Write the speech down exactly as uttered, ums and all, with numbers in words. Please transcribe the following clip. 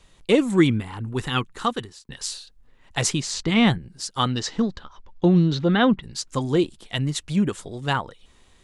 Every man without covetousness, as he stands on this hilltop, owns the mountains, the lake, and this beautiful valley.